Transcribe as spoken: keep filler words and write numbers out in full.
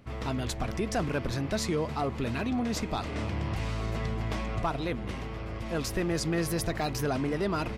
amb els partits amb representació al plenari municipal. Parlem-ne. Els temes més destacats de l'Ametlla de Mar